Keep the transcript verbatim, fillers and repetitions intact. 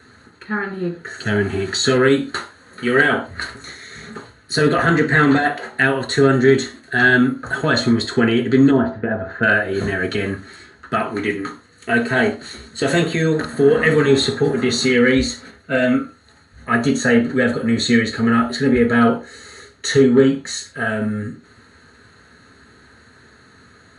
Karen Higgs. Karen Higgs. Sorry, you're out. So we got one hundred pounds back out of two hundred. Um, the highest one was twenty. It'd been nice to have a thirty in there again, but we didn't. Okay, so thank you for everyone who supported this series. Um, I did say we have got a new series coming up. It's going to be about two weeks. Um,